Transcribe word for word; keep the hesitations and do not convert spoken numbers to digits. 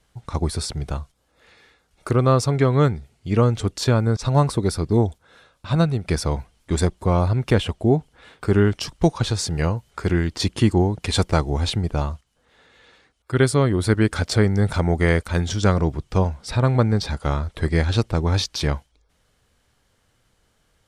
가고 있었습니다. 그러나 성경은 이런 좋지 않은 상황 속에서도 하나님께서 요셉과 함께 하셨고 그를 축복하셨으며 그를 지키고 계셨다고 하십니다. 그래서 요셉이 갇혀있는 감옥의 간수장으로부터 사랑받는 자가 되게 하셨다고 하시지요.